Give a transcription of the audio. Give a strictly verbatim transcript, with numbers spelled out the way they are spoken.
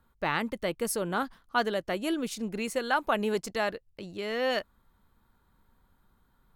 Pant தைக்க சொன்னா அதுல தையல் மெஷின் கிரீஸ் எல்லாம் பண்ணி வச்சுட்டாரு, ஐய.